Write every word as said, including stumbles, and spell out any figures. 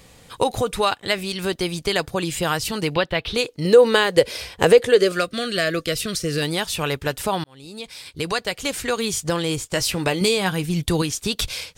Au Crotoy, la ville veut éviter la prolifération des boîtes à clés nomades. Avec le développement de la location saisonnière sur les plateformes en ligne, les boîtes à clés fleurissent dans les stations balnéaires et villes touristiques.